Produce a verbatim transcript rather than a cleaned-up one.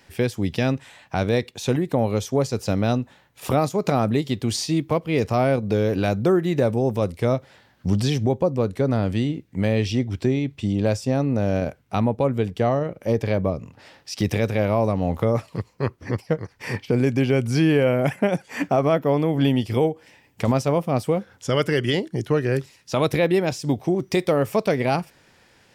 fait ce week-end avec celui qu'on reçoit cette semaine, François Tremblay, qui est aussi propriétaire de la Dirty Devil Vodka. Je vous dis, je bois pas de vodka dans la vie, mais j'y ai goûté, puis la sienne, euh, elle m'a pas levé le cœur, elle est très bonne. Ce qui est très, très rare dans mon cas. Je te l'ai déjà dit euh, avant qu'on ouvre les micros. Comment ça va, François? Ça va très bien. Et toi, Greg? Ça va très bien, merci beaucoup. Tu es un photographe.